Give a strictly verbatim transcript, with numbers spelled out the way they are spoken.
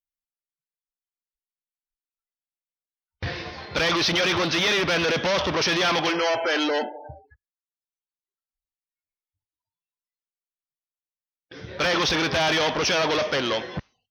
Prego i signori consiglieri di prendere posto, procediamo col nuovo appello. Prego segretario, proceda con l'appello.